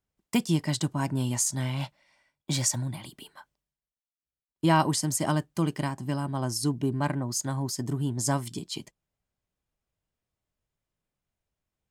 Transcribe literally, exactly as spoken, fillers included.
Teď je každopádně jasné, že se mu nelíbím. Já už jsem si ale tolikrát vylámala zuby marnou snahou se druhým zavděčit.